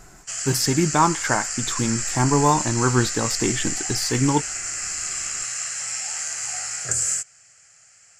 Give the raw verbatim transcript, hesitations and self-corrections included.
The city-bound track between Camberwell and Riversdale stations is signalled